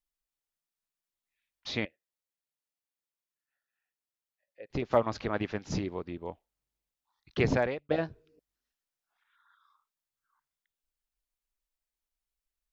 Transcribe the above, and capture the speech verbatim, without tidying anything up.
Sì, e ti fa uno schema difensivo tipo. Che sarebbe?